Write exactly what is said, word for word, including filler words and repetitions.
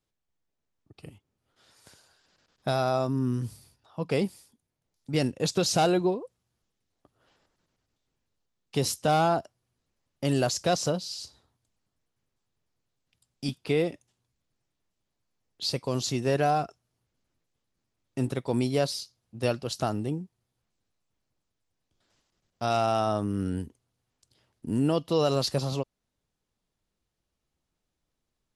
Ok. Am, ok. Bien, esto es algo que está en las casas y que se considera, entre comillas, de alto standing. Am, no todas las casas lo...